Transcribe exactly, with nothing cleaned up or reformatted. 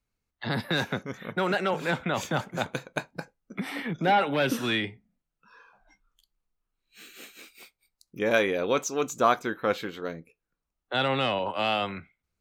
no, no, no, no, no, no, no. Not Wesley. Yeah, yeah. What's what's Doctor Crusher's rank? I don't know. Um,